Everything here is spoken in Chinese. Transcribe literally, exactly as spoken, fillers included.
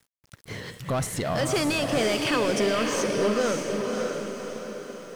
瓜小。而且你也可以来看我这东西，我这种